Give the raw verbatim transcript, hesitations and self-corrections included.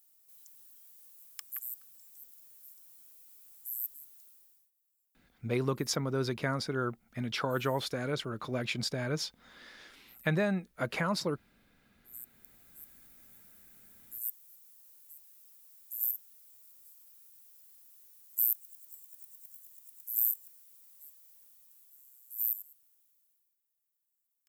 May look at some of those accounts that are in a charge-off status or a collection status. And then a counselor